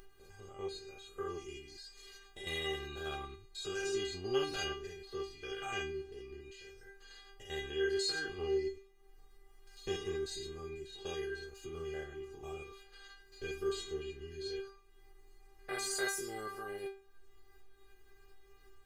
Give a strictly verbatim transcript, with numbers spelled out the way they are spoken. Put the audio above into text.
I was that's early eighties. And um, so that's just one time they were close together. I knew they knew each other. And there is certainly an intimacy among these players and a familiarity with a lot of diverse version music. I just have some more variety.